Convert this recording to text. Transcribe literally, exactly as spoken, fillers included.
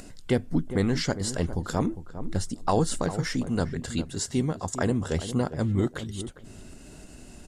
Der Bootmanager ist ein Programm, das die Auswahl verschiedener Betriebssysteme auf einem Rechner ermöglicht.